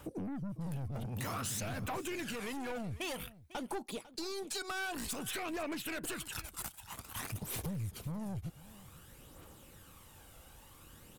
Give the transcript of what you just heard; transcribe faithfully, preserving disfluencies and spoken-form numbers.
Kaset, houdt u een keer in, jong. Hier, een koekje. Eentje maar. Tot gaan, ja, mister Hebzucht.